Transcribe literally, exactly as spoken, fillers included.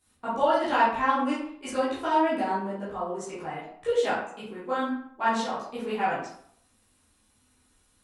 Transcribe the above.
A boy that I pound with is going to fire a gun when the poll is declared. Two shots if we've won, one shot if we haven't.